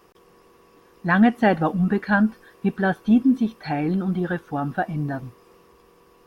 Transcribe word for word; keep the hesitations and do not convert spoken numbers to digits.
Lange Zeit war unbekannt, wie Plastiden sich teilen und ihre Form verändern.